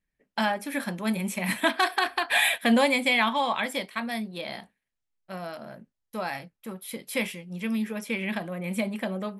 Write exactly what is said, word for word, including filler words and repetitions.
呃，就是很多年前，很多年前，然后而且他们也呃，对，就确确实，你这么一说，确实很多年前，你可能都